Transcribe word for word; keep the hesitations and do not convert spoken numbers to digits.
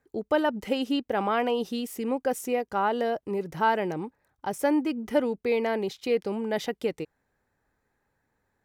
उपलब्धैः प्रमाणैः सिमुकस्य काल निर्धारणम् असन्दिग्धरूपेण निश्चेतुं न शक्यते।